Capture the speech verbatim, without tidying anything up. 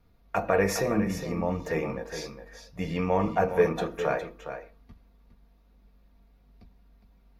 Aparece en Digimon Tamers, Digimon Adventure Try.